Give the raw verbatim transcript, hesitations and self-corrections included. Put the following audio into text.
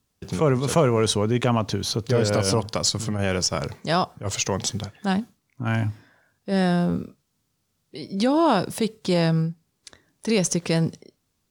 Förr, förr var det så, det är gammalt hus. Så att, jag är stadsråtta, så för mig är det så här. Ja. Jag förstår inte sånt där. Nej. Nej. Uh, jag fick uh, tre stycken